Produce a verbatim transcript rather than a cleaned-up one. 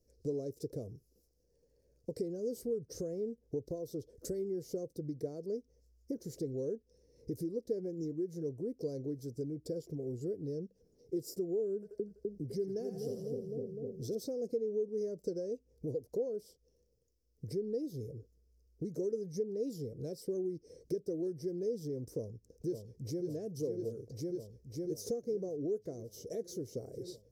the life to come. Okay, now this word train, where Paul says, train yourself to be godly, interesting word. If you looked at it in the original Greek language that the New Testament was written in, it's the word gymnasium. Does that sound like any word we have today? Well, of course, gymnasium. We go to the gymnasium. That's where we get the word gymnasium from. This from. gymnazo this, word. Gym, gym, it's talking about workouts, exercise.